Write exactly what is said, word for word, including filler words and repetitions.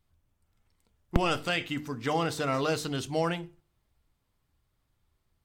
We want to thank you for joining us in our lesson this morning.